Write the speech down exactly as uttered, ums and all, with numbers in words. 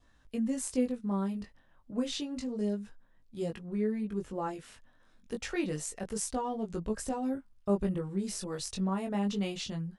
In this state of mind, wishing to live, yet wearied with life, the treatise at the stall of the bookseller opened a resource to my imagination.